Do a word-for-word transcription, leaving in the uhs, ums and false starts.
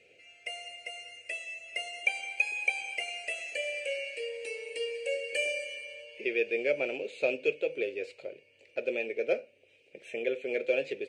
ఈ విధంగా మనము సంతూర్తో ప్లే చేసుకోవాలి. అర్థమైంది కదా? సింగిల్ ఫింగర్తోనే చూపిస్తాను.